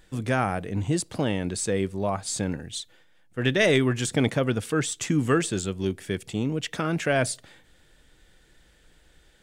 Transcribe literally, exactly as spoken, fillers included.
of God and his plan to save lost sinners. For today, we're just going to cover the first two verses of Luke fifteen, which contrast